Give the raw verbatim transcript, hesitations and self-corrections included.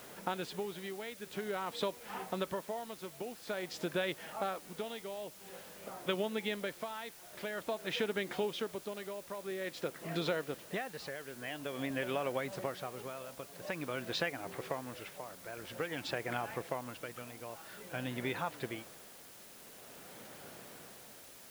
And I suppose if you weighed the two halves up and the performance of both sides today, uh, Donegal, they won the game by five. Clare thought they should have been closer, but Donegal probably edged it and deserved it. Yeah, deserved it in the end. I mean, they had a lot of wides the first half as well. But the thing about it, the second half performance was far better. It was a brilliant second half performance by Donegal, and you have to be